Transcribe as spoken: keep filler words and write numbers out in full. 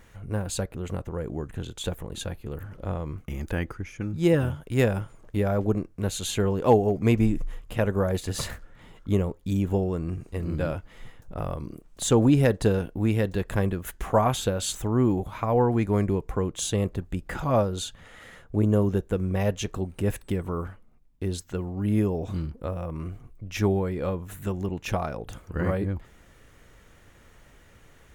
nah, secular is not the right word because it's definitely secular. Um, Anti-Christian? Yeah, yeah, yeah. I wouldn't necessarily, oh, oh maybe categorized as, you know, evil and, and mm-hmm. uh, um, so we had to, we had to kind of process through how are we going to approach Santa, because we know that the magical gift giver is the real mm. um, joy of the little child, right? right? Yeah.